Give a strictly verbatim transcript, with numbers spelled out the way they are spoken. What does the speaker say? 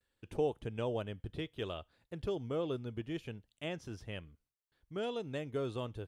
to talk to no one in particular until Merlin the magician answers him. Merlin then goes on to